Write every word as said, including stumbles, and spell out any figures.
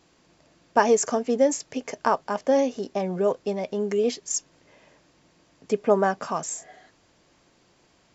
but his confidence picked up after he enrolled in an English diploma course